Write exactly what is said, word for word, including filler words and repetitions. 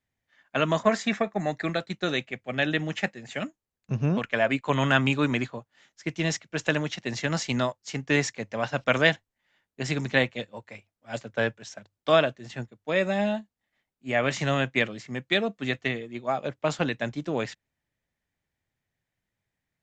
A lo mejor sí fue como que un ratito de que ponerle mucha atención, Ujú. porque la vi con un amigo y me dijo: "Es que tienes que prestarle mucha atención, o si no, sientes que te vas a perder". Yo así como que de que: "Okey, voy a tratar de prestar toda la atención que pueda, y a ver si no me pierdo. Y si me pierdo, pues ya te digo, a ver, pásale tantito o es".